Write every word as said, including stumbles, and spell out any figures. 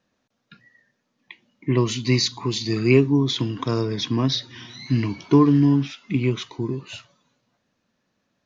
Los discos de Diego son cada vez más nocturnos y oscuros.